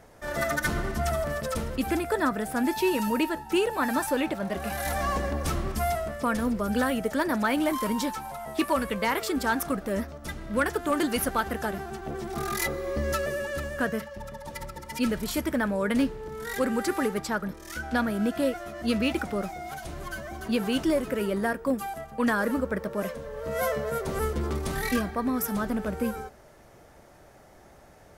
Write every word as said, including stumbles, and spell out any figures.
இத்தனைக்கும் நான் அவரை சந்திச்சு என் முடிவை தீர்மானமா சொல்லிட்டு வந்திருக்கேன். பணம் பங்களா இதுக்கெல்லாம் நான் மயங்கலன்னு தெரிஞ்சு இப்போ உனக்கு டைரக்ஷன் சான்ஸ் கொடுத்து உனக்கு தூண்டல் வீச பாத்திருக்காரு. கதிர், இந்த விஷயத்துக்கு நம்ம உடனே ஒரு முற்றுப்புள்ளி வச்சாகணும். நாம இன்னைக்கே என் வீட்டுக்கு போறோம். என் வீட்டுல இருக்கிற எல்லாருக்கும் உன்னை அறிமுகப்படுத்த போறேன். என் அப்பா அம்மாவை சமாதானப்படுத்தி